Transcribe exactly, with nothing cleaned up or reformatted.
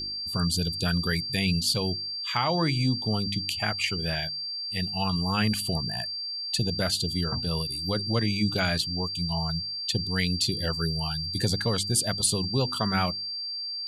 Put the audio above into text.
firms that have done great things. So how are you going to capture that in online format to the best of your ability? What what are you guys working on to bring to everyone? Because, of course, this episode will come out